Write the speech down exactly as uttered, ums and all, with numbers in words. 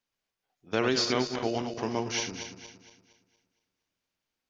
There is no porn promotion.